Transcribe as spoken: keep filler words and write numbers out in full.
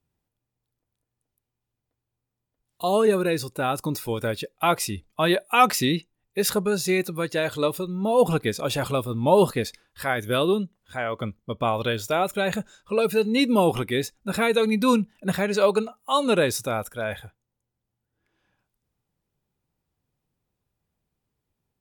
Al jouw resultaat komt voort uit je actie. Al je actie is gebaseerd op wat jij gelooft dat mogelijk is. Als jij gelooft dat het mogelijk is, ga je het wel doen. Ga je ook een bepaald resultaat krijgen. Geloof je dat het niet mogelijk is, dan ga je het ook niet doen. En dan ga je dus ook een ander resultaat krijgen.